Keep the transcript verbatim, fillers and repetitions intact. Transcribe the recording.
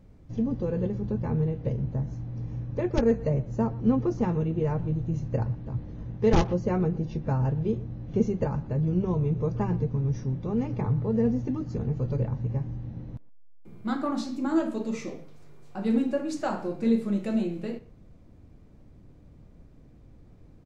distributore delle fotocamere Pentax. Per correttezza non possiamo rivelarvi di chi si tratta, però possiamo anticiparvi che si tratta di un nome importante e conosciuto nel campo della distribuzione fotografica. Manca una settimana al Photoshow. Abbiamo intervistato telefonicamente